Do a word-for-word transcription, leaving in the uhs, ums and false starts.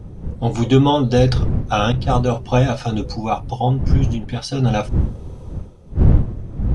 On vous demande d'être à un quart d'heure près afin de pouvoir prendre plus d'une personne à la fois.